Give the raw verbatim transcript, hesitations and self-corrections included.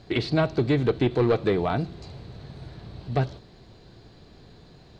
is not to give the people what they want, but